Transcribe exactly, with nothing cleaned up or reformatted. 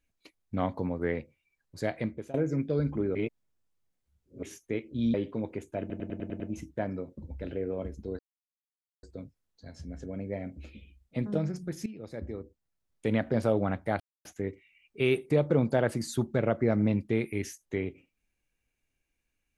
¿no? Como de, o sea, empezar desde un todo incluido, ¿eh? Este, y ahí como que estar visitando como que alrededor esto, esto, o sea, se me hace buena idea. Entonces, pues sí, o sea, tío, tenía pensado Guanacaste. Eh, te iba a preguntar así súper rápidamente, este,